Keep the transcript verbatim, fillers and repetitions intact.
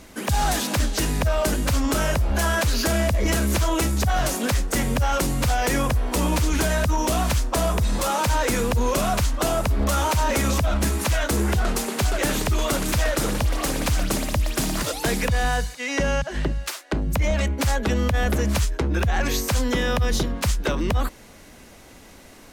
Фотография девять на двенадцать. Нравишься мне очень давно.